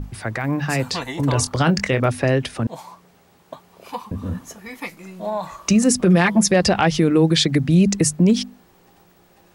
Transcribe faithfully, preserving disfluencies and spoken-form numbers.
Die Vergangenheit um das Brandgräberfeld von... Dieses bemerkenswerte archäologische Gebiet ist nicht